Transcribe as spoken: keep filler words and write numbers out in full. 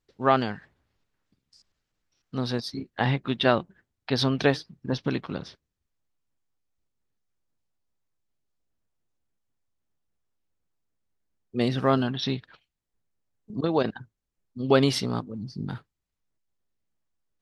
Runner. No sé si has escuchado, que son tres, tres películas. Maze Runner, sí. Muy buena. Buenísima, buenísima.